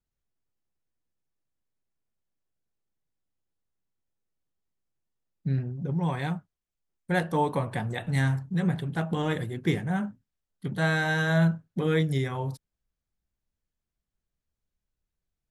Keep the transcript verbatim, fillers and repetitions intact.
Ừ, đúng rồi á. Với lại tôi còn cảm nhận nha, nếu mà chúng ta bơi ở dưới biển á, chúng ta bơi nhiều